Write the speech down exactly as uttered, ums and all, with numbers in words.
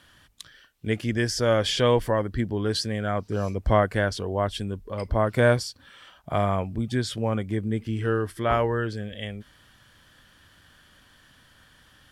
Nikki, this uh, show, for all the people listening out there on the podcast or watching the uh, podcast, um, we just want to give Nikki her flowers and, and